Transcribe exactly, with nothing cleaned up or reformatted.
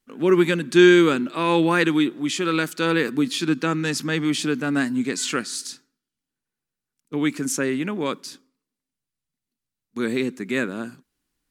what are we going to do? And, oh, why did we, we should have left earlier. We should have done this. Maybe we should have done that. And you get stressed. Or we can say, you know what? We're here together.